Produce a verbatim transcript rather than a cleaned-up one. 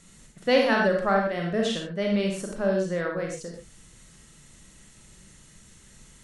If they have their private ambition, they may suppose they are wasted.